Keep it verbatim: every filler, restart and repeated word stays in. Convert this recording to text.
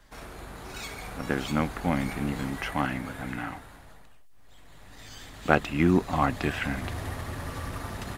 But there's no point in even trying with him now. But you are different.